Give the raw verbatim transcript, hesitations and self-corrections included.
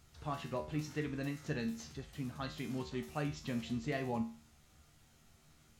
Partially blocked. Police are dealing with an incident just between High Street and Waterloo Place Junction, C A one.